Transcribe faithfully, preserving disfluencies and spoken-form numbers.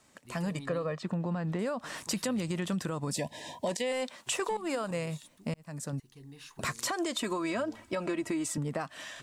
당을 이끌어갈지 궁금한데요. 직접 얘기를 좀 들어보죠. 어제 최고위원회 당선 박찬대 최고위원 연결이 돼 있습니다.